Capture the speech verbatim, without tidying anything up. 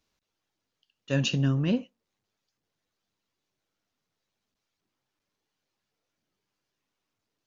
Don't you know me?